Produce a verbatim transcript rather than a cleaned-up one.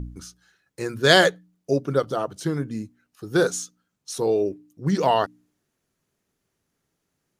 And that opened up the opportunity for this. So we are